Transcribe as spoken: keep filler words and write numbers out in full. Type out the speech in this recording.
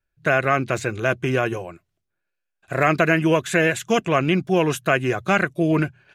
päättää Rantasen läpiajoon. Rantanen juoksee Skotlannin puolustajia karkuun